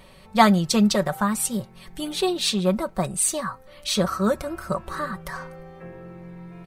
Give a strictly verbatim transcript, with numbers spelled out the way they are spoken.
让你真正的发现并认识人的本相是何等可怕的。